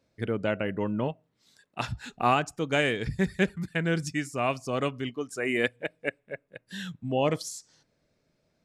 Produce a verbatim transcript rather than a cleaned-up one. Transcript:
That I don't know. आज तो गए बनर्जी साहब, सौरभ बिल्कुल सही है। मॉर्फ्स